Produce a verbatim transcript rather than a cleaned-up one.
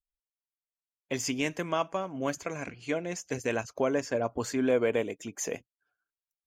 El siguiente mapa muestra las regiones desde las cuales será posible ver el eclipse.